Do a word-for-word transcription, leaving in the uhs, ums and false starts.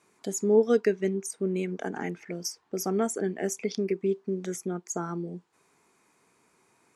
Das Moore gewinnt zunehmend an Einfluss, besonders in den östlichen Gebieten des Nord-Samu.